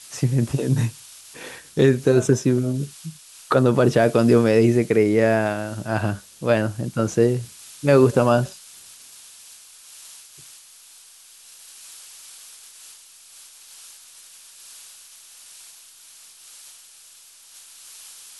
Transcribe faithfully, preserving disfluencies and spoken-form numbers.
¿Sí me entiende? Entonces, sí, cuando parchaba con Diomedes y se creía, ajá, bueno, entonces me gusta más.